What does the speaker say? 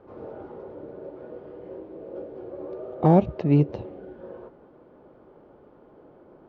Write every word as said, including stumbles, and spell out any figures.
артвид